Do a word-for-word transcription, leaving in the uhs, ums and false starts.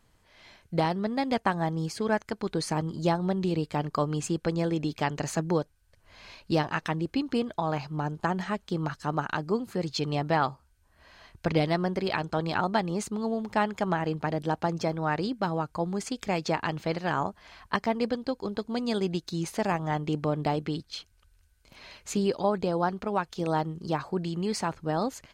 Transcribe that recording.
dan menandatangani surat keputusan yang mendirikan komisi penyelidikan tersebut, yang akan dipimpin oleh mantan Hakim Mahkamah Agung Virginia Bell. Perdana Menteri Anthony Albanese mengumumkan kemarin pada delapan Januari bahwa Komisi Kerajaan Federal akan dibentuk untuk menyelidiki serangan di Bondi Beach. C E O Dewan Perwakilan Yahudi New South Wales,